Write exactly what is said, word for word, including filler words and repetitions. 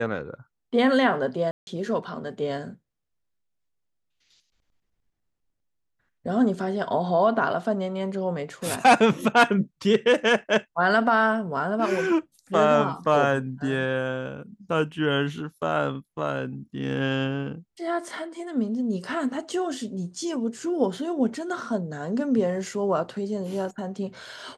来着？掂量的掂，提手旁的掂。然后你发现，哦吼，打了范颠颠之后没出来。范范颠，完了吧，完了吧，我范范颠，他居然是范范颠。这家餐厅的名字，你看，它就是你记不住，所以我真的很难跟别人说我要推荐的这家餐厅。